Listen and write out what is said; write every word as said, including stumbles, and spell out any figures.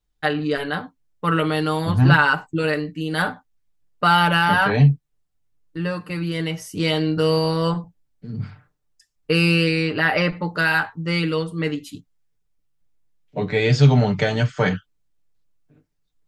italiana, por lo menos Ujú, la florentina, ok, para lo que viene siendo eh, la época de los Medici. ok, ¿eso como en qué año fue?